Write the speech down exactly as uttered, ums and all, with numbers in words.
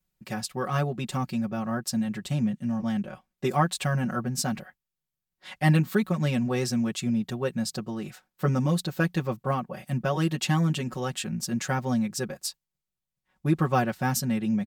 podcast where I will be talking about arts and entertainment in Orlando, the arts turn an urban center, and infrequently in ways in which you need to witness to believe, from the most effective of Broadway and ballet to challenging collections and traveling exhibits. We provide a fascinating mix